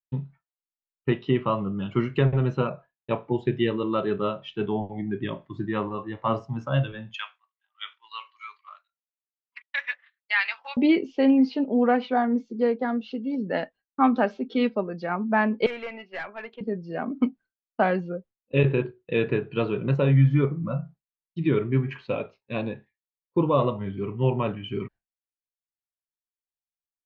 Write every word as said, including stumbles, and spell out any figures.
Pek keyif almadım yani. Çocukken de mesela yapboz hediye alırlar ya da işte doğum gününde bir yapboz hediye alırlar, yaparsın vesaire. Ben hiç yapmadım. Yani. O yapbozlar duruyordur hala. Yani hobi senin için uğraş vermesi gereken bir şey değil de tam tersi keyif alacağım. Ben eğleneceğim, hareket edeceğim tarzı. Evet evet. Evet evet biraz öyle. Mesela yüzüyorum ben. Gidiyorum bir buçuk saat. Yani kurbağalama yüzüyorum. Normal yüzüyorum.